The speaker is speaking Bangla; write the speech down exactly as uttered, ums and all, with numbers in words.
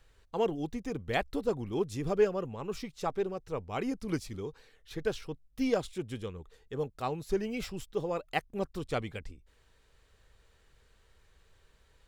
আমার অতীতের ব্যর্থতাগুলো যেভাবে আমার মানসিক চাপের মাত্রা বাড়িয়ে তুলেছিল সেটা সত্যিই আশ্চর্যজনক এবং কাউন্সেলিংই সুস্থ হওয়ার একমাত্র চাবিকাঠি।